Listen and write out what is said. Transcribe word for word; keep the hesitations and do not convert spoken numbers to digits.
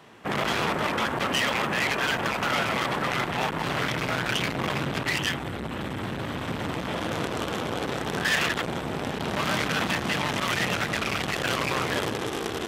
Подъема двигателя центрального рулевой блок на дождевом спичу. Параметры системы управления ракетоносителя в норме.